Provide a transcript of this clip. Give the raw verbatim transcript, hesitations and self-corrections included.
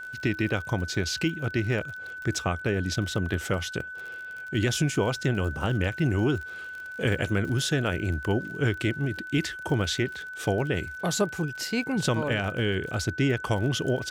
Det er det, der kommer til at ske, og det her betragter jeg ligesom som det første. Jeg synes jo også, det er noget meget mærkeligt noget, at man udsender en bog øh, gennem et, et kommercielt forlag. Og så Politikken. Som er, øh, altså det er kongens ord